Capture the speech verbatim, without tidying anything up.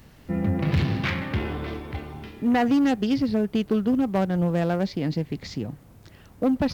Medina Bis és el títol d'una bona novel·la de ciència-ficció. Un